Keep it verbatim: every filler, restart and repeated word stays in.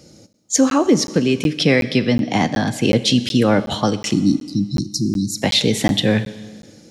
So, how is palliative care given at, uh, say, a G P or a polyclinic compared to a specialist center?